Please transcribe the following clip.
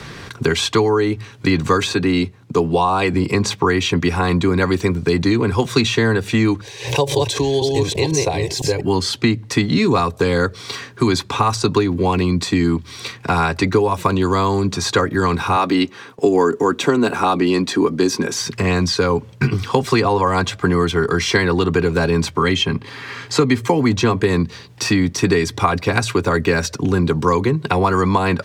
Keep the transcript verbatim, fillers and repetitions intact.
their story, the adversity, the why, the inspiration behind doing everything that they do, and hopefully sharing a few helpful tools and insights that will speak to you out there who is possibly wanting to uh, to go off on your own, to start your own hobby, or or turn that hobby into a business. And so hopefully all of our entrepreneurs are, are sharing a little bit of that inspiration. So before we jump in to today's podcast with our guest, Linda Brogan, I want to remind